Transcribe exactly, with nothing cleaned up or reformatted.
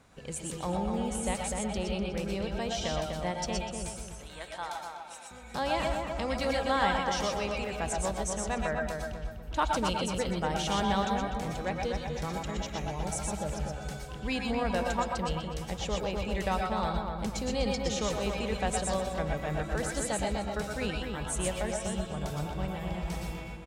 is the only sex and dating radio advice show that takes. Oh yeah, and we're doing it live at the Shortwave Theater Festival this November. Talk to Me is written by Sean Meldrum and directed and dramaturged by Wallace Caldoza. Read more about Talk to Me at shortwave theater dot com and tune in to the Shortwave Theater Festival from November first to seventh for free on C F R C one oh one point nine.